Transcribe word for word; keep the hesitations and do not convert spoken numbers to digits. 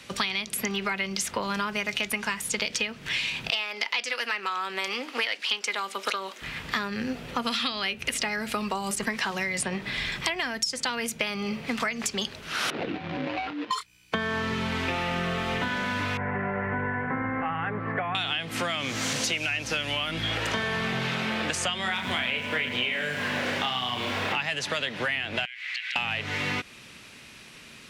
planets, and you brought it into school, and all the other kids in class did it too. And I did it with my mom, and we like painted all the little, um, all the little like styrofoam balls, different colors, and I don't know, it's just always been important to me. I'm Scott. I'm from Team nine seven one. The summer after my eighth grade year, um, I had this brother Grant that died.